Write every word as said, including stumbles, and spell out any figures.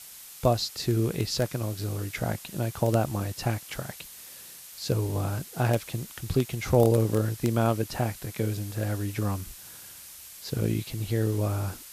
bus to a second auxiliary track, and I call that my attack track. So uh, I have con complete control over the amount of attack that goes into every drum. So you can hear uh,